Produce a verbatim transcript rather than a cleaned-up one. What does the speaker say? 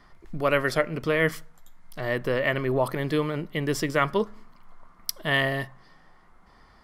whatever's hurting the player, uh, the enemy walking into him in, in this example. Uh,